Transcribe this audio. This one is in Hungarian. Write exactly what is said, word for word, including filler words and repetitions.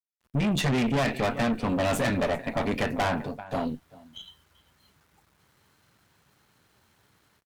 Nincs elég gyertya a templomban az embereknek, akiket bántottam.